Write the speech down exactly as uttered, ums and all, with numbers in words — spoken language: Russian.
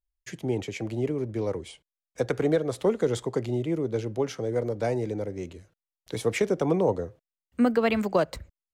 чуть меньше, чем генерирует Беларусь. Это примерно столько же, сколько генерирует даже больше, наверное, Дания или Норвегия. То есть вообще-то это много. Мы говорим в год.